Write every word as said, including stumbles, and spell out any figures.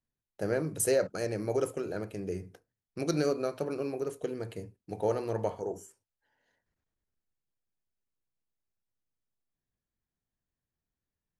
تمام، بس هي يعني موجودة في كل الأماكن ديت. ممكن نقول- نعتبر نقول موجودة في كل مكان، مكونة من أربع حروف.